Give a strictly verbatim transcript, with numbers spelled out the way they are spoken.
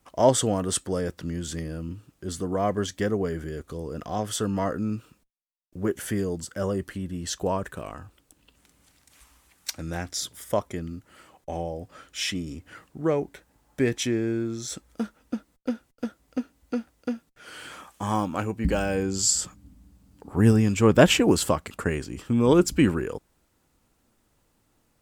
Also on display at the museum is the robbers' getaway vehicle and Officer Martin Whitfield's L A P D squad car. And that's fucking all she wrote, bitches. um, I hope you guys really enjoyed. That shit was fucking crazy. Let's be real.